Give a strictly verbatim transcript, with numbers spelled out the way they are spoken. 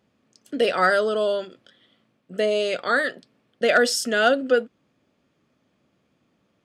They are a little, they aren't, they are snug, but